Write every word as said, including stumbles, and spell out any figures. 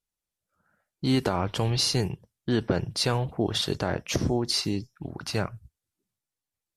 伊达忠信，日本江户时代初期武将。